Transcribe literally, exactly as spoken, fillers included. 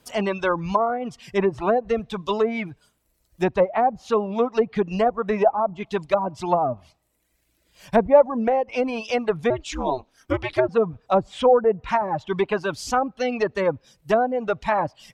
and in their minds, it has led them to believe that they absolutely could never be the object of God's love. Have you ever met any individual who, because of a sordid past or because of something that they have done in the past,